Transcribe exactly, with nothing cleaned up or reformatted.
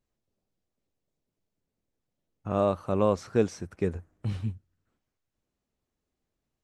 اه خلاص خلصت كده.